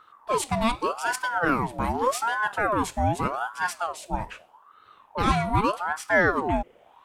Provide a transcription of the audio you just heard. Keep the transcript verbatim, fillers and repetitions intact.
Disconnect the existing wires by loosening the turbo screws in the existing switch. Now you're ready to install the new